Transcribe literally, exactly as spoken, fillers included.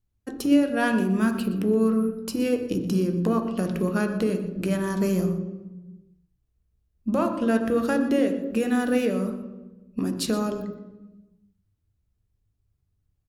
tye rangi ma kiguro tye i dye bok latuke adek gin aryo bok latuke adek gin aryo macol.